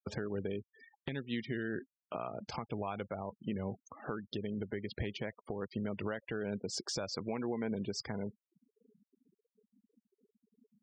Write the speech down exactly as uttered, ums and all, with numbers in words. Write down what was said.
with her where they interviewed her, uh, talked a lot about, you know, her getting the biggest paycheck for a female director and the success of Wonder Woman, and just kind of